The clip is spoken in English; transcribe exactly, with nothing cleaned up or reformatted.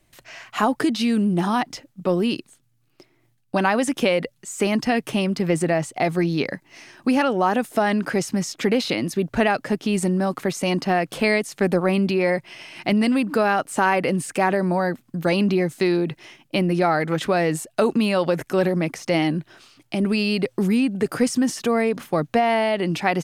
How could you not believe? When I was a kid, Santa came to visit us every year. We had a lot of fun Christmas traditions. We'd put out cookies and milk for Santa, carrots for the reindeer, and then we'd go outside and scatter more reindeer food in the yard, which was oatmeal with glitter mixed in. And we'd read the Christmas story before bed and try to